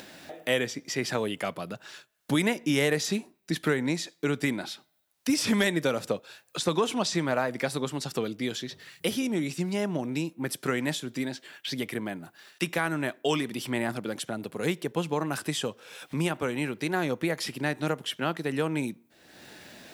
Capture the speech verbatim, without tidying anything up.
αίρεση σε εισαγωγικά πάντα, που είναι η αίρεση της πρωινής ρουτίνας. Τι σημαίνει τώρα αυτό? Στον κόσμο μας σήμερα, ειδικά στον κόσμο της αυτοβελτίωσης, έχει δημιουργηθεί μια αιμονή με τις πρωινές ρουτίνες συγκεκριμένα. Τι κάνουν όλοι οι επιτυχημένοι άνθρωποι όταν ξυπνάνε το πρωί και πώς μπορώ να χτίσω μια πρωινή ρουτίνα η οποία ξεκινάει την ώρα που ξυπνάω και τελειώνει